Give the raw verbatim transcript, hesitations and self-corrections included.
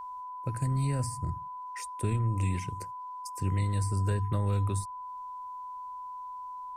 Пока не ясно, что им движет: стремление создать новое государство